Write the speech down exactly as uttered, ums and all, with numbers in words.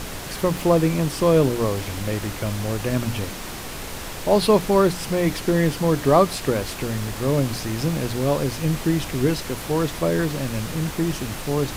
from flooding and soil erosion may become more damaging. Also, forests may experience more drought stress during the growing season, as well as increased risk of forest fires and an increase in forest